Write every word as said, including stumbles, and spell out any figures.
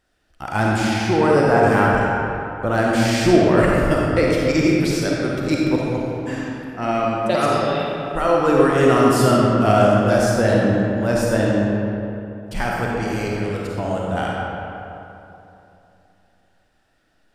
I'm sure that that happened, but I'm sure like eighty percent of the people um, probably, probably were in on some uh, less than less than Catholic behavior. Let's call it that.